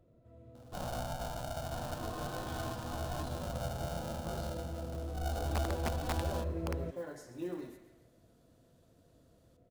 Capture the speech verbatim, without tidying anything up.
When your parents nearly